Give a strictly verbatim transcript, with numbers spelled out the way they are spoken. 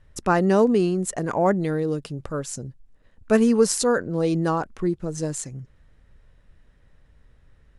By no means an ordinary-looking person, but he was certainly not prepossessing.